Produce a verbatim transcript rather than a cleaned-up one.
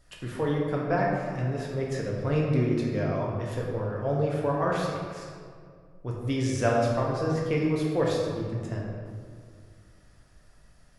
before you come back, and this makes it a plain duty to go, if it were only for our sakes. With these zealous promises, Katie was forced to be content.